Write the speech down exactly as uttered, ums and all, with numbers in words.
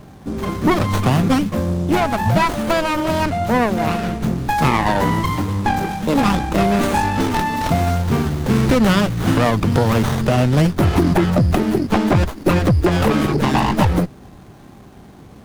Thanks, Panda. You're the best little man around. Oh. Good night, Dennis. Good night, Frog Boy Stanley.